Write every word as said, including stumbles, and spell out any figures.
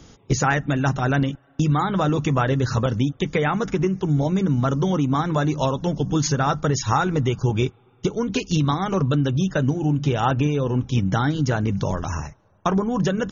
इस आयत में अल्लाह ताला ने ईमान वालों के बारे में खबर दी कि क़यामत के दिन तुम मोमिन मर्दों और ईमान वाली औरतों को पुल सिरात पर इस हाल में देखोगे कि उनके ईमान और बंदगी का नूर उनके आगे और उनकी दाईं जानिब दौड़ रहा है, और वो नूर जन्नत